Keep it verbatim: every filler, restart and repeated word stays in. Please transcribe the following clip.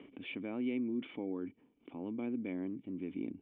The Chevalier moved forward, followed by the Baron and Vivian.